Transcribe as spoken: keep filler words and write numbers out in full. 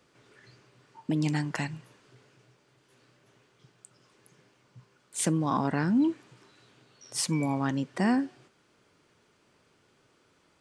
menyenangkan. Semua orang, semua wanita